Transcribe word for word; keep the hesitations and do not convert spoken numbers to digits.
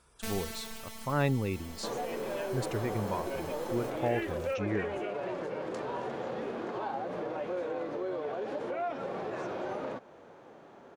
voice, a fine lady's, Mister Higginbotham, who had called him a jeer.